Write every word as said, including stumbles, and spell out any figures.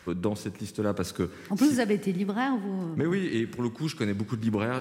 dans cette liste-là parce que... En plus, si... vous avez été libraire, vous... Mais oui, et pour le coup, je connais beaucoup de libraires.